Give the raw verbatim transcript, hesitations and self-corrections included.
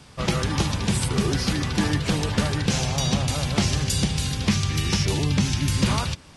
そして